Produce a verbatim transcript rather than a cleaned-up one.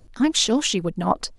I'm sure she would not.